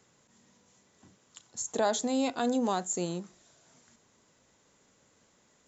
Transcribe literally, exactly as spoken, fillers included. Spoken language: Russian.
страшные анимации